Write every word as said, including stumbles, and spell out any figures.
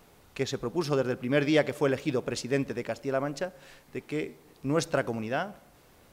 que se propuso desde el primer día que fue elegido presidente de Castilla-La Mancha, de que nuestra comunidad